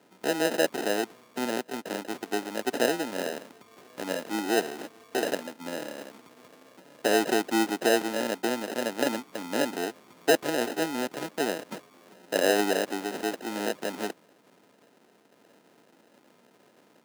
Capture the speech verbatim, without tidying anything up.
In this episode, Enos encounters the prison episode and uh, and uh, he is and uh, those who accuse the president of being a son of women and members, but uh, some of them are so that is just fifteen minutes and